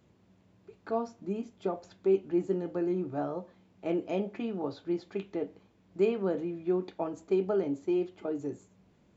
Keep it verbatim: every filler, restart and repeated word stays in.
because these jobs paid reasonably well and entry was restricted they were reviewed on stable and safe choices